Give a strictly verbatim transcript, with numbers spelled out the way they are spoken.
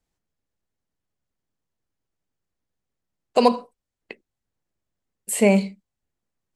Como, sí.